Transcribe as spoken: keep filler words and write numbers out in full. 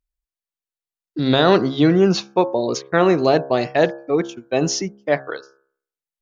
Mount Union's football is currently led by head coach Vince Kehres.